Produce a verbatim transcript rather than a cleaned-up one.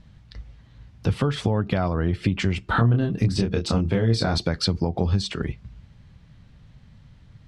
The first floor gallery features permanent exhibits on various aspects of local history.